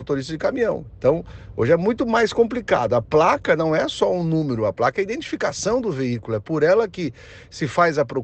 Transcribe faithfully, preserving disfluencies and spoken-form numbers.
motorista de caminhão. Então, hoje é muito mais complicado. A placa não é só um número, a placa é a identificação do veículo, é por ela que se faz a procura.